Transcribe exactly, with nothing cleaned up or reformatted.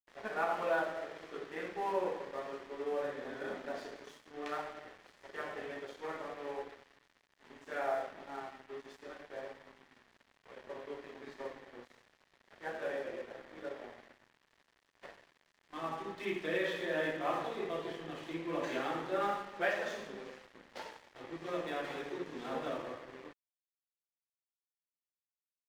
La trappola è tutto il tempo, quando il colore diventa si costura, la pianta diventa scura quando inizia una digestione per i prodotti in risolto. La pianta è tranquilla. Ma tutti i test che hai fatto li hai fatti su una singola pianta? Questa sicuro. Ma tutta la pianta è fortunata.